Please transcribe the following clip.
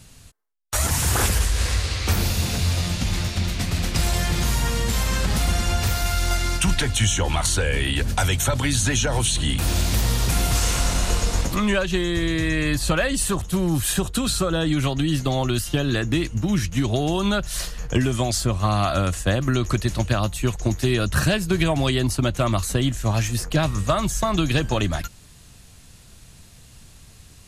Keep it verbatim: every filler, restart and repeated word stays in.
Toute l'actu sur Marseille avec Fabrice Zejarowski. Nuages et soleil, surtout, surtout soleil aujourd'hui dans le ciel des Bouches-du-Rhône. Le vent sera euh, faible. Côté température, comptez treize degrés en moyenne ce matin à Marseille. Il fera jusqu'à vingt-cinq degrés pour les max.